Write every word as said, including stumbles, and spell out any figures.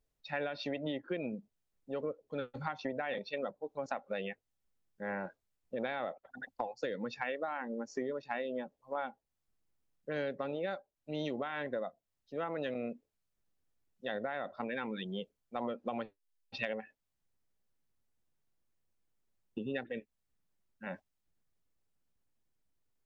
ใช้แล้วชีวิตดีขึ้นยกคุณภาพชีวิตได้อย่างเช่นแบบพวกโทรศัพท์อะไรเงี้ยอ่าอยากได้แบบของเสริมมาใช้บ้างมาซื้อมาใช้อย่างเงี้ยเพราะว่าเออตอนนี้ก็มีอยู่บ้างแต่แบบคิดว่ามันยังอยากได้แบบคำแนะนำอะไรอย่างงี้เรามาเรามาแชร์กันไหมสิ่งที่จำเป็นอ่า